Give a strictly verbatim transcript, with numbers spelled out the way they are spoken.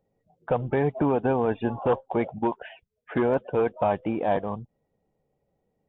Compared to other versions of QuickBooks, fewer third-party add-ons.